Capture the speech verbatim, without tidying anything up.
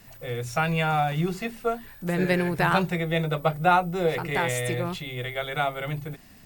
eh, Sania Youssef, benvenuta, eh, cantante che viene da Baghdad e che ci regalerà veramente